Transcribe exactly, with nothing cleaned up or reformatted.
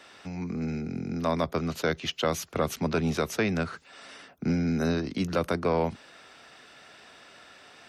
No, na pewno co jakiś czas prac modernizacyjnych i dlatego